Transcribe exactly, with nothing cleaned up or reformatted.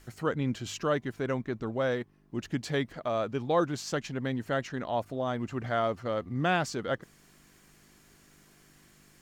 threatening to strike if they don't get their way, which could take uh, the largest section of manufacturing offline, which would have uh, massive economic